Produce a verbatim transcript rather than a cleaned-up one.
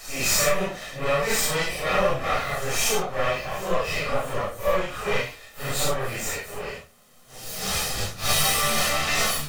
He's second. Now this week, Alan back after a short break. I thought I'd kick off with a very quick photography tip for you.